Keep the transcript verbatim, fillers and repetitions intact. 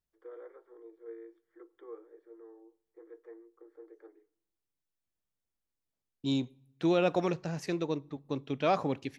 Toda la razón, eso es fluctúa, eso no siempre está en constante cambio. ¿Y tú ahora cómo lo estás haciendo con tu, con tu trabajo? Porque